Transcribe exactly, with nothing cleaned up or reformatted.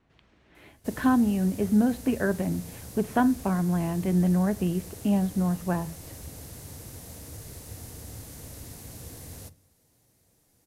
The commune is mostly urban, with some farmland in the northeast and northwest.